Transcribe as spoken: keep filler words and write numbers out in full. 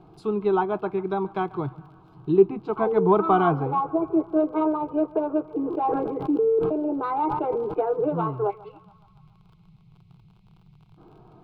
सुन के लगा तक एकदम का कोई लिट्टी चोखा के भोर पड़ा जाए राजा के सोझा लागे तो अब चिंता रही थी माया करी जाओ बात